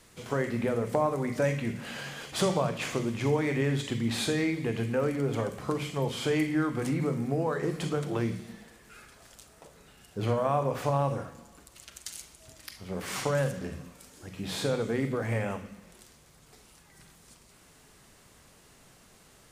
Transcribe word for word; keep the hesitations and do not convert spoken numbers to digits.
Pray together. Father, we thank you so much for the joy it is to be saved and to know you as our personal Savior, but even more intimately as our Abba Father, as our friend, like you said of Abraham.